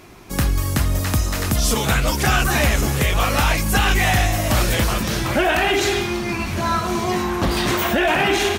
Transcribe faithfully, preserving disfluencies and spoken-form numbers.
空の風吹けばライツ上げ